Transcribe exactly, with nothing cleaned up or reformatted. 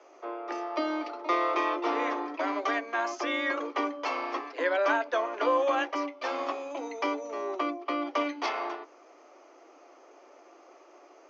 Mama, when I see you, yeah, well, I don't know what to do.